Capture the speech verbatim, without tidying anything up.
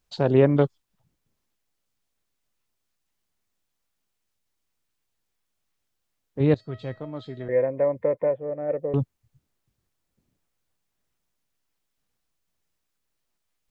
saliendo. Y escuché como si le hubieran dado un totazo a un árbol.